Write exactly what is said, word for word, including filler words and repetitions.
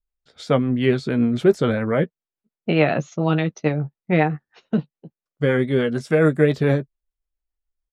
some years in Switzerland, right? Yes, one or two. Yeah. Very good. It's very great to